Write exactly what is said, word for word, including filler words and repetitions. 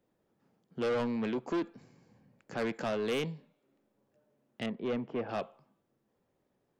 Lorong Melukut, Karikal Lane, and A M K Hub.